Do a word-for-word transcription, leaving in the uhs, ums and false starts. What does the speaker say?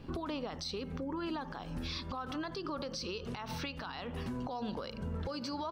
পড়ে গেছে পুরো এলাকায়। ঘটনাটি ঘটেছে আফ্রিকার কঙ্গোয়। ওই যুবক